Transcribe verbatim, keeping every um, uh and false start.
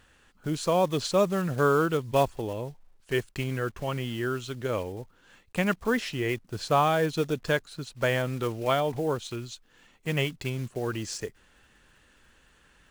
who saw the southern herd of buffalo fifteen or twenty years ago can appreciate the size of the Texas band of wild horses in eighteen forty-six.